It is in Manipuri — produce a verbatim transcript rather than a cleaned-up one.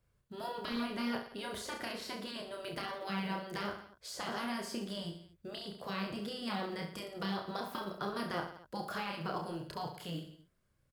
ꯃꯨꯝꯕꯥꯏꯗ ꯌꯨꯝꯁꯀꯩꯁꯒꯤ ꯅꯨꯃꯤꯗꯥꯡꯋꯥꯏꯔꯝꯗ ꯁꯍꯔ ꯑꯁꯤꯒꯤ ꯃꯤ ꯈ꯭ꯋꯥꯏꯗꯒꯤ ꯌꯥꯝꯅ ꯇꯤꯟꯕ ꯃꯐꯝ ꯑꯃꯗ ꯄꯣꯠꯈꯥꯏꯕ ꯑꯍꯨꯝ ꯊꯣꯛꯈꯤ꯫